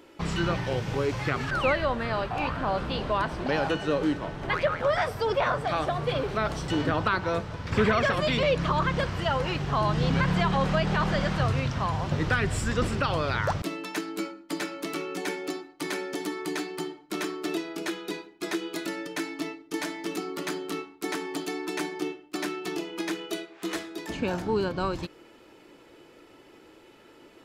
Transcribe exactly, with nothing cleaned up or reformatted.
吃的藕龟酱，所以我们有芋头、地瓜、薯条，没有就只有芋头，那就不是薯条神兄弟。那薯条大哥，薯条小弟，芋头它就只有芋头，你它只有藕龟条，所以就只有芋头。你带吃就知道了啦。全部的都已经。